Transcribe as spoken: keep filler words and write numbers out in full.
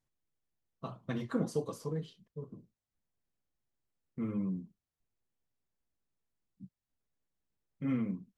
あ、まあ、肉もそうか、それ、うん、うん。